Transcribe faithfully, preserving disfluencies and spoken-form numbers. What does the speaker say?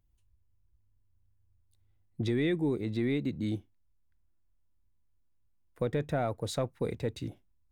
Jewego'o e jeweɗiɗi fotata ko sappo e tati.